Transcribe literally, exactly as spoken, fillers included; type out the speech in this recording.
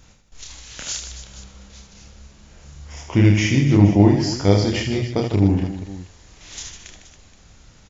включи другой сказочный патруль